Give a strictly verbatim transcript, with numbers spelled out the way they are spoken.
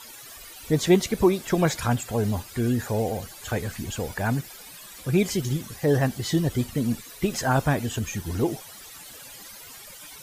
Den svenske poet Thomas Tranströmer døde i foråret, treogfirs år gammel, og hele sit liv havde han ved siden af digtningen dels arbejdet som psykolog,